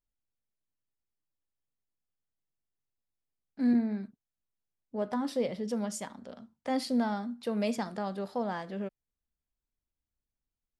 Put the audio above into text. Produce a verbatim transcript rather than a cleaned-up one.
嗯，我当时也是这么想的，但是呢，就没想到，就后来就是。